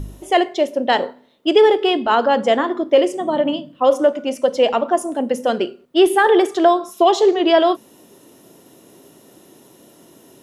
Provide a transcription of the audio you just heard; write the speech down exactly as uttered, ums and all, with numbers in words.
Select చేస్తుంటారు. ఇదివరకే బాగా జనాలకు తెలిసిన వారిని హౌస్ లోకి తీసుకొచ్చే అవకాశం కనిపిస్తోంది. ఈసారి లిస్టులో సోషల్ మీడియాలో